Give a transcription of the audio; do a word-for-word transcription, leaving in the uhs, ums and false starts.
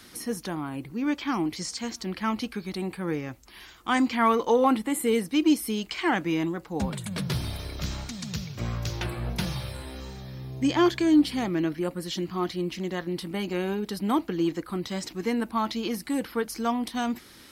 has died. We recount his Test and county cricketing career. I'm Carol Orr and this is B B C Caribbean Report. The outgoing chairman of the opposition party in Trinidad and Tobago does not believe the contest within the party is good for its long-term.